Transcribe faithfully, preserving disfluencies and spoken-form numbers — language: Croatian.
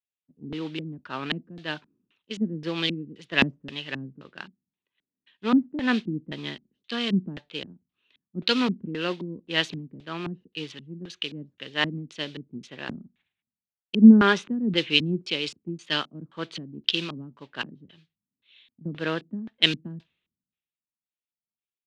ljubljenja kao nekada iz razumljivih zdravstvenih razloga. No ostaje nam pitanje, što je empatija? O tome u prilogu Jasminke Domaš iz Židovske vjerske zajednice Bet Izrael. Jedna stara definicija iz spisa Orhot Tzadikim ovako kaže: dobrota, empatija,